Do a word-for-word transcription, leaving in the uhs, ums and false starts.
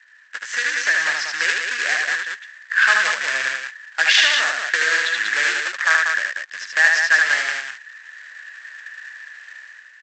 But since I must make the effort, come what may, I shall not fail to relate a part of it as best I may.